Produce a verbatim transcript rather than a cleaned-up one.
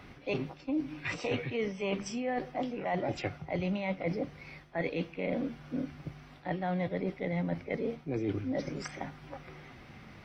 एक एक जेठ और अली वाला, अच्छा। अली मियाँ का जो, और एक अल्लाह उन्हें गरीब की रहमत करे नजीर साहब।